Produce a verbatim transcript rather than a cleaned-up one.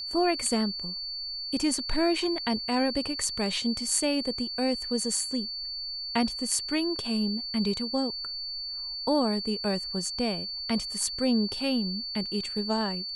For example, it is a Persian and Arabic expression to say that the earth was asleep, and the spring came and it awoke, or the earth was dead, and the spring came and it revived.